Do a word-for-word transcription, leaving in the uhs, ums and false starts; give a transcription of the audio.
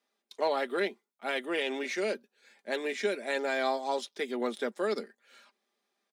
Oh, I agree. I agree, and we should. And we should. And I, I'll, I'll take it one step further.